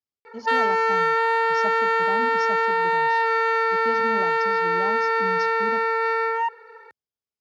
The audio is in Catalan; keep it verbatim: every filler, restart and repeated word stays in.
És l'elefant, que s'ha fet gran i s'ha fet gros, i té esmolatges ullals i inspira...